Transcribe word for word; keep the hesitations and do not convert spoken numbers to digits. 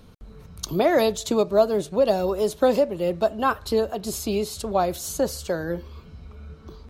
Marriage to a brother's widow is prohibited, but not to a deceased wife's sister.